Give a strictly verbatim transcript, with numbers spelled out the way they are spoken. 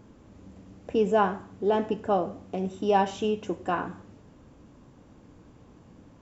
Pizza Lime Pickle and Hiyashi Chuka